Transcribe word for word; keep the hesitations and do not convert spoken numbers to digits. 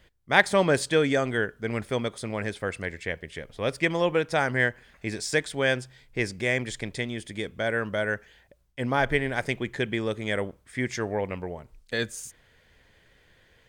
Max Homa is still younger than when Phil Mickelson won his first major championship. So let's give him a little bit of time here. He's at six wins. His game just continues to get better and better. In my opinion, I think we could be looking at a future world number one. It's